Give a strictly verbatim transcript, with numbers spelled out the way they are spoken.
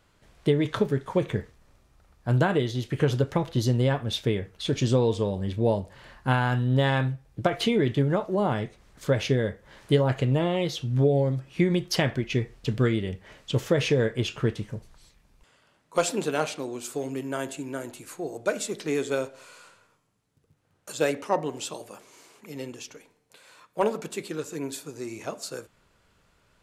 they recover quicker. And that is, is because of the properties in the atmosphere, such as ozone is one. And um, bacteria do not like fresh air. They like a nice, warm, humid temperature to breathe in. So fresh air is critical. Quest International was formed in nineteen ninety-four, basically as a, as a problem solver in industry. One of the particular things for the health service